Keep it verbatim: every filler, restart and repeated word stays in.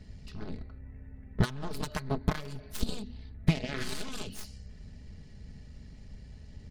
А можно как бы пройти, пережить